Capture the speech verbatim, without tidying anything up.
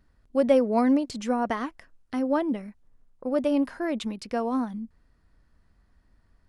Would they warn me to draw back, I wonder, or would they encourage me to go on?